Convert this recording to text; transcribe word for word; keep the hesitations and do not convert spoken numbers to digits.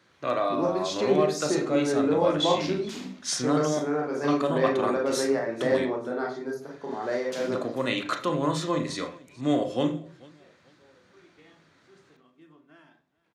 だから、あのローアルタ世界遺産でもあるし、砂の中のアトランティスともいう。で、ここね、行くとものすごいんですよ。もうほん